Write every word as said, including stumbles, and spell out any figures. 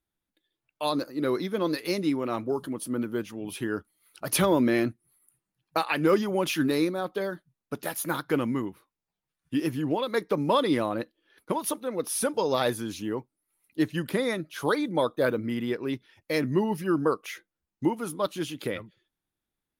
on, you know, even on the Indy, when I'm working with some individuals here, I tell them, man, I know you want your name out there, but that's not going to move. If you want to make the money on it, come up with something that symbolizes you. If you can, trademark that immediately and move your merch. Move as much as you can.